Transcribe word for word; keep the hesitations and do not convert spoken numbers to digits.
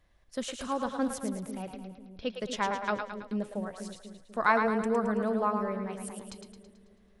So she called a huntsman and said, "Take the child out in the forest, for I will endure her no longer in my sight."